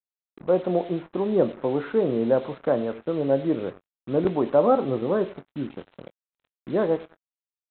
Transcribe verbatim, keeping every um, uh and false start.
Поэтому инструмент повышения или опускания цены на бирже на любой товар называется фьючерсами. Я как